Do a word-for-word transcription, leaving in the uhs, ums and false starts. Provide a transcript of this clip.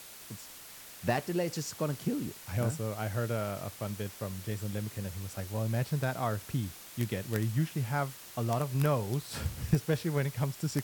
it's, that delay is just going to kill you. I huh? also, I heard a, a fun bit from Jason Lemkin, and he was like, well, imagine that R F P you get where you usually have a lot of no's, especially when it comes to